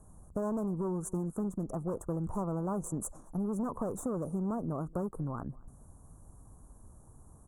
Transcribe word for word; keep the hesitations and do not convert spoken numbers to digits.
There are many rules the infringement of which will imperil a license, and he was not quite sure that he might not have broken one.